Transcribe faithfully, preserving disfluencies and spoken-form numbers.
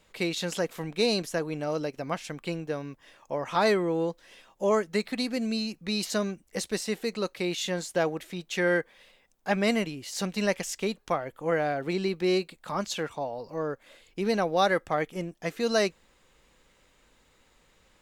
locations like from games that we know, like the Mushroom Kingdom or Hyrule, or they could even be, be some specific locations that would feature amenities, something like a skate park or a really big concert hall or even a water park. And I feel like